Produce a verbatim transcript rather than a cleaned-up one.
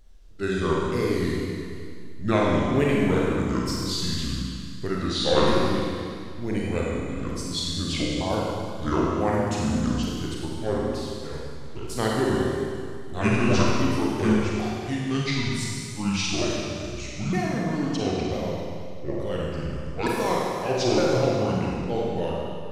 They are a not a winning record against the season, but a decided winning record against the season. So I, they are one and two against the Pittsburgh Pirates. Yeah. It's not good. Not good for players. He mentioned three strikes. We never really talked about what kind of game. I thought outside of the home run,